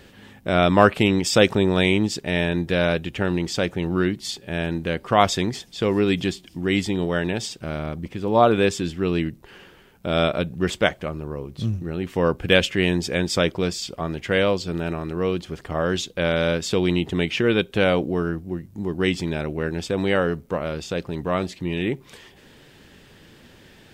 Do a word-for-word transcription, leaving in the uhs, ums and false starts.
uh, marking cycling lanes and uh, determining cycling routes and uh, crossings. So really just raising awareness uh, because a lot of this is really uh, a respect on the roads, mm. really, for pedestrians and cyclists on the trails and then on the roads with cars. Uh, so we need to make sure that uh, we're, we're we're raising that awareness, and we are a cycling bronze community.